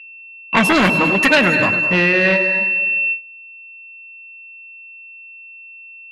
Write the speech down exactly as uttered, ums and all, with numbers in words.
あ、そうなんですか。持って帰るんだ。へえ。